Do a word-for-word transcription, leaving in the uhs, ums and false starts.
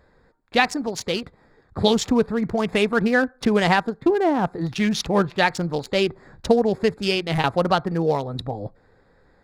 Jacksonville State, close to a three-point favorite here. Two and a half. Two and a half is juiced towards Jacksonville State. Total fifty-eight and a half. What about the New Orleans Bowl?